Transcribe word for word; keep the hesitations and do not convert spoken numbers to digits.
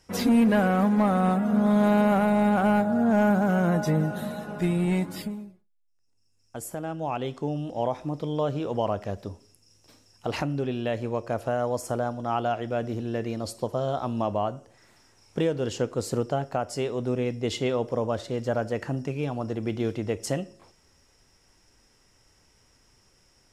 আসসালামু আলাইকুম ওয়া রাহমাতুল্লাহি ওয়া বারাকাতুহু। আলহামদুলিল্লাহি ওয়া কাফা ওয়া সালামুন আলা ইবাদিহিল্লাযীনা ইসতাফা, আম্মা বাদ। প্রিয় দর্শক শ্রোতা, কাছে ও দূরে, দেশে ও প্রবাসে যারা যেখান থেকে আমাদের ভিডিওটি দেখছেন,